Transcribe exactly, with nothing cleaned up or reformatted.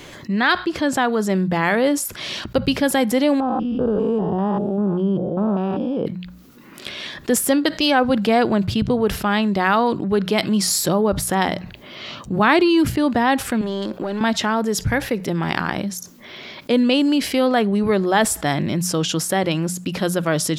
Not because I was embarrassed, but because I didn't want the sympathy I would get when people would find out would get me so upset. Why do you feel bad for me when my child is perfect in my eyes? It made me feel like we were less than in social settings because of our situation.